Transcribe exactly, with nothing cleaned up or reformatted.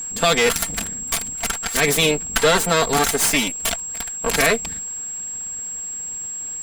tug it. Magazine does not lock the seat. Okay?